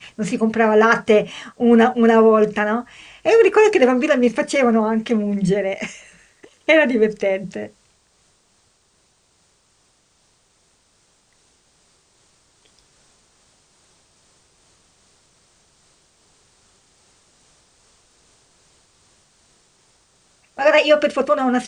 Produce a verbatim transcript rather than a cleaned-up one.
non si comprava latte una, una volta, no? E io mi ricordo che le bambine mi facevano anche mungere. Era divertente. Allora io per fortuna ho una